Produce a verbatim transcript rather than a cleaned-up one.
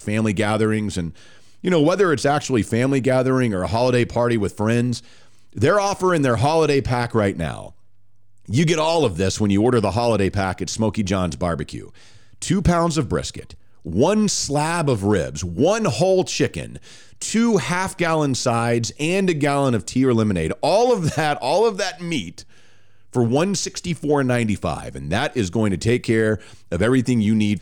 family gatherings. And, you know, whether it's actually family gathering or a holiday party with friends, they're offering their holiday pack right now. You get all of this when you order the holiday pack at Smokey John's Barbecue. Two pounds of brisket, one slab of ribs, one whole chicken, two half-gallon sides, and a gallon of tea or lemonade. All of that, all of that meat for one hundred sixty-four dollars and ninety-five cents. And that is going to take care of everything you need.